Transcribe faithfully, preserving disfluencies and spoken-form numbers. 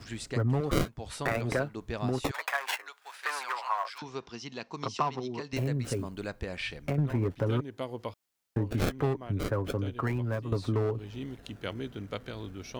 Jusqu'à quatre-vingts pour cent de leur salle d'opération, le professeur Jean Jouve préside la commission médicale d'établissement de la P H M. L'hôpital n'est pas reparti au régime normal. L'hôpital est passé au régime qui permet de ne pas perdre de chance.